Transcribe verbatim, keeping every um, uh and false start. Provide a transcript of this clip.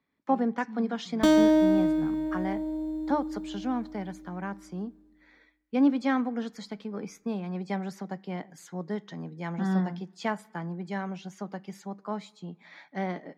Powiem tak, ponieważ się na tym nie znam, ale to, co przeżyłam w tej restauracji, ja nie wiedziałam w ogóle, że coś takiego istnieje. Ja nie wiedziałam, że są takie słodycze, nie wiedziałam, że mm. są takie ciasta, nie wiedziałam, że są takie słodkości.